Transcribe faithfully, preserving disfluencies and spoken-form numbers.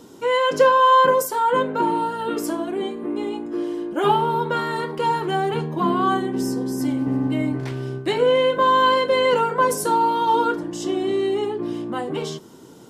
Hear Jerusalem bells are ringing, Roman cavalry choirs are singing. Be my mirror, my sword and shield, my mission.